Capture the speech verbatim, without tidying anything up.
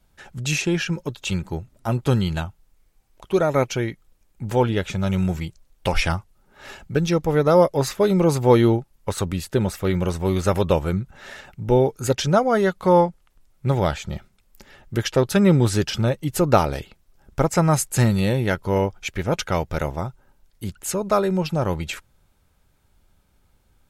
W dzisiejszym odcinku Antonina, która raczej woli, jak się na nią mówi, Tosia, będzie opowiadała o swoim rozwoju osobistym, o swoim rozwoju zawodowym, bo zaczynała jako, no właśnie, wykształcenie muzyczne i co dalej? Praca na scenie jako śpiewaczka operowa i co dalej można robić?